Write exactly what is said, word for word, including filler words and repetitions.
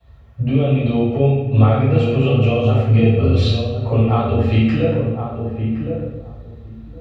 Due anni dopo, Magda sposò Joseph Goebbels con Adolf Hitler.